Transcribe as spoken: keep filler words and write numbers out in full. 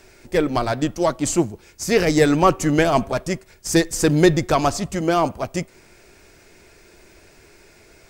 quelle maladie, toi qui souffres, si réellement tu mets en pratique ces, ces médicaments, si tu mets en pratique